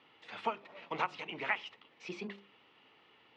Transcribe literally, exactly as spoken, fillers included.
verfolgt und hat sich an ihm gerächt. Sie sind